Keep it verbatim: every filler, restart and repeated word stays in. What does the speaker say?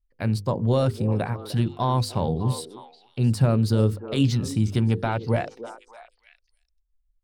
and start working with absolute arseholes in terms of agencies giving a bad rep.